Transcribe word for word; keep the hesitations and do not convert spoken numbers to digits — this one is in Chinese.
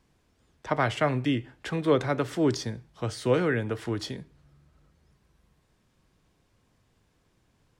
他把上帝称作他的父亲和所有人的父亲。